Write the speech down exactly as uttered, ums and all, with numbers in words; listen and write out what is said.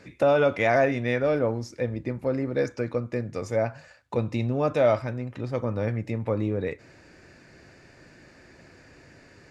Todo lo que haga dinero lo us- en mi tiempo libre estoy contento. O sea, continúo trabajando incluso cuando es mi tiempo libre.